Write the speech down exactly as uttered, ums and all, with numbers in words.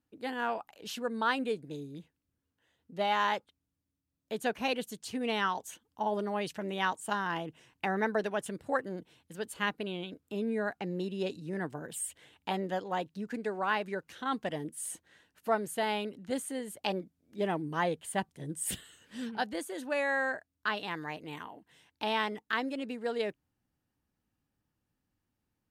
you know, she reminded me that it's okay just to tune out all the noise from the outside and remember that what's important is what's happening in your immediate universe, and that, like, you can derive your confidence from saying this is, and, you know, my acceptance mm-hmm. of this is where I am right now. And I'm going to be really